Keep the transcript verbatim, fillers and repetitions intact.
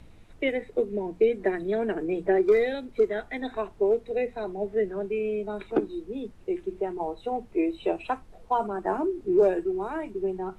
Pérez augmenté d'année en année. D'ailleurs, c'est un, un rapport tout récemment venant des Nations Unies qui fait mention que sur chaque trois madames, worldwide, il y a